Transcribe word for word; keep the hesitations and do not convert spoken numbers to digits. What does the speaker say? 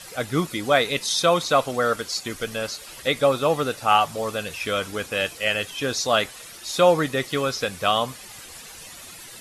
a goofy way. It's so self-aware of its stupidness. It goes over the top more than it should with it, and it's just like so ridiculous and dumb.